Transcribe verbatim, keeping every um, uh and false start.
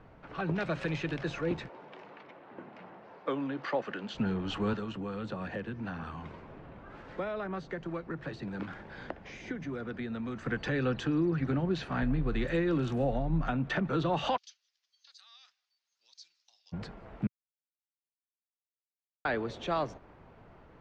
I'll never finish it at this rate. Only Providence knows where those words are headed now. Well, I must get to work replacing them. Should you ever be in the mood for a tale or two, you can always find me where the ale is warm and tempers are hot. What an odd... I was Charles.